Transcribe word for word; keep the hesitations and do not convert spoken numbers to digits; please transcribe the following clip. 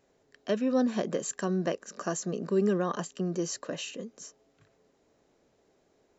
everyone had that scumbag classmate going around asking these questions